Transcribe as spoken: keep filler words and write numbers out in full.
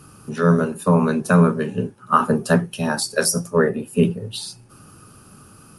German film and television often typecast as authority figures.